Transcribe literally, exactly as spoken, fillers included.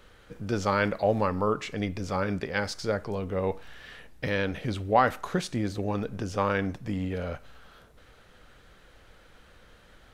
designed all my merch, and he designed the Ask Zach logo. And his wife, Christy, is the one that designed the uh,